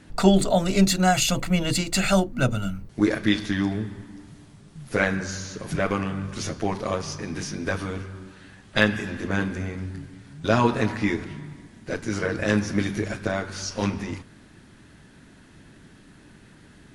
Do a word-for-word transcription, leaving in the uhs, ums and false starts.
called on the international community to help Lebanon. We appeal to you, friends of Lebanon, to support us in this endeavor and in demanding loud and clear that Israel ends military attacks on the